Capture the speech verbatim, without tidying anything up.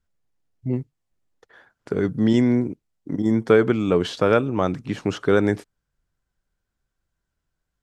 مم. طيب مين مين طيب اللي لو اشتغل ما عندكيش مشكلة ان انت